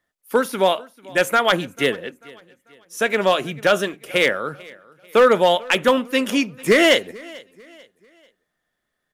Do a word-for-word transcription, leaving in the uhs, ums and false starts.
First of all, that's not why he did it. Second of all, he doesn't care. Third of all, I don't think he did.